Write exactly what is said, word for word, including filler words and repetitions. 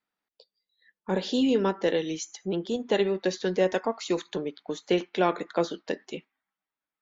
Arhiivimaterjalist ning intervjuudest on teada kaks juhtumit, kus telklaagrit kasutati.